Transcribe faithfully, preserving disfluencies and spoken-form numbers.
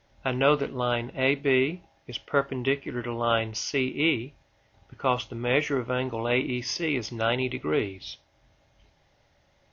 I know that line A B is perpendicular to line C E because the measure of angle A E C is ninety degrees.